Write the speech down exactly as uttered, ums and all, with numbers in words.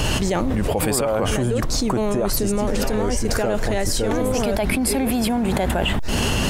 bien. Du professeur, quoi. Il y en a d'autres qui vont justement, justement essayer de faire leur création. C'est que tu n'as qu'une seule vision du tatouage.